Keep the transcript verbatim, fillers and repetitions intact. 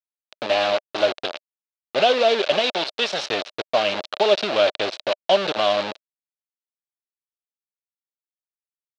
now locally. Renolo enables businesses to find quality workers for on-demand